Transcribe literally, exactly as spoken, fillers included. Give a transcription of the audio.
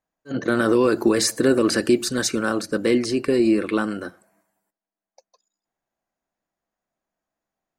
Entrenador eqüestre dels equips nacionals de Bèlgica i Irlanda.